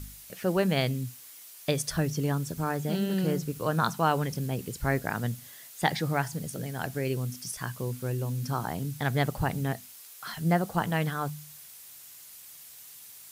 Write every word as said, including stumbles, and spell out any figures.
for women, it's totally unsurprising mm. because we've, and that's why I wanted to make this program. And sexual harassment is something that I've really wanted to tackle for a long time, and I've never quite know, I've never quite known how